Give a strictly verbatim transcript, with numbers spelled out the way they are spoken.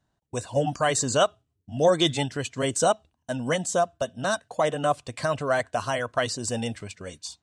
With home prices up, mortgage interest rates up, and rents up, but not quite enough to counteract the higher prices and interest rates.